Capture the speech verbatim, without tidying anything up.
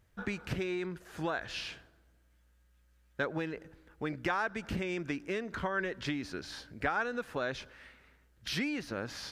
became flesh, that when, when God became the incarnate Jesus, God in the flesh, Jesus